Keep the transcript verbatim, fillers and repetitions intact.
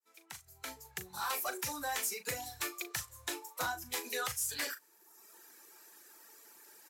а фортуна тебе подмигнет слегка.